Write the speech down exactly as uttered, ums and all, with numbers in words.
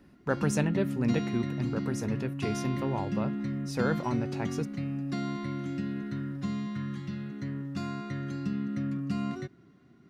Representative Linda Koop and Representative Jason Villalba serve on the Texas